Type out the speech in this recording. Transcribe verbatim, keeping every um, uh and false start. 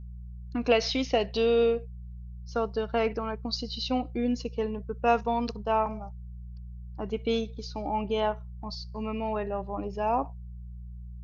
Donc la Suisse a deux sortes de règles dans la Constitution. Une, c'est qu'elle ne peut pas vendre d'armes à des pays qui sont en guerre en ce- au moment où elle leur vend les armes.